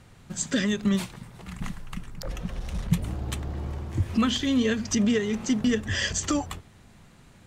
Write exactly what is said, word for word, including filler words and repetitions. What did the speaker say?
Отстань от меня. В машине, я к тебе, я к тебе. Стоп.